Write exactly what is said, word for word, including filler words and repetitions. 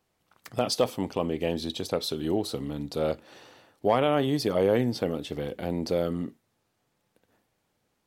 that stuff from Columbia Games is just absolutely awesome. And uh, why don't I use it? I own so much of it. And um,